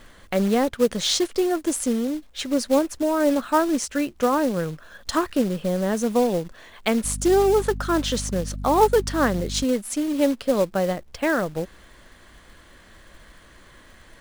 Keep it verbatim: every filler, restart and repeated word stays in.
And yet, with a shifting of the scene, she was once more in the Harley Street drawing-room, talking to him as of old, and still with a consciousness all the time that she had seen him killed by that terrible